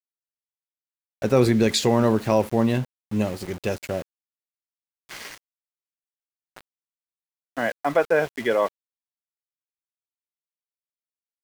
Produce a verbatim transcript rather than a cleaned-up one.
I thought it was gonna be like soaring over California. No, it's like a death trap. Alright, I'm about to have to get off.